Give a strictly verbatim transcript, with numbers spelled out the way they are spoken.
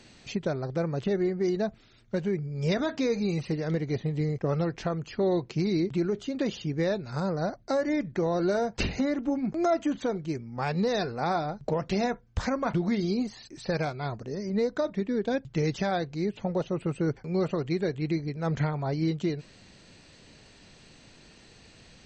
시달 락달 마체비비나 아주 네바케기 인세 아메리카 신디 도널드 트럼프 초기 딜로 친다 시베 나라 아리 달러 테르붐 나주섬기 마넬라 고테 파르마 누구이 세라나 그래 이네가 되도다 대차기 송고소소소 응어서 디다 디리기 남차마 인진